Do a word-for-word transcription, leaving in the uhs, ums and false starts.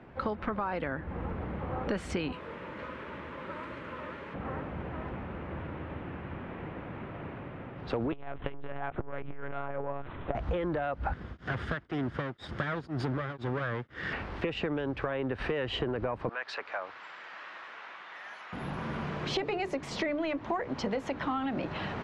provider, the sea. So we have things that happen right here in Iowa that end up affecting folks thousands of miles away. Fishermen trying to fish in the Gulf of Mexico. Shipping is extremely important to this economy.